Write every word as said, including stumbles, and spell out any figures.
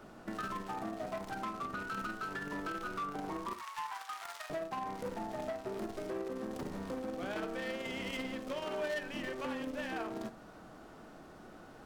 Well, babe, go away and leave it by yourself.